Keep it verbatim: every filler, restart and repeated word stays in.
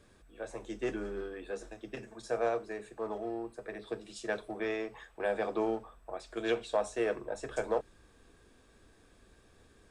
Il va s'inquiéter de, il va s'inquiéter de vous, ça va, vous avez fait bonne route, ça peut être difficile à trouver, vous voulez un verre d'eau. Voilà, c'est plutôt des gens qui sont assez, assez prévenants.